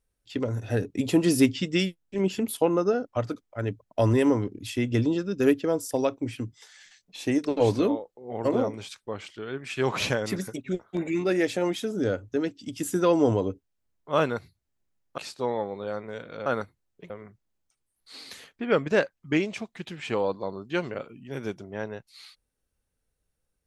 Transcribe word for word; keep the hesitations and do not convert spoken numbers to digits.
Ki ben he- ilk önce zeki değilmişim, sonra da artık hani anlayamam şey gelince de demek ki ben salakmışım şeyi İşte doğdu. o, orada Ama yanlışlık başlıyor. Öyle bir şey yok yani. ki biz iki ucunda yaşamışız ya. Demek ki ikisi de olmamalı. Aynen. İkisi de olmamalı yani. e, Aynen. Yani bilmiyorum, bir de beyin çok kötü bir şey o anlamda diyorum ya. Yine dedim yani.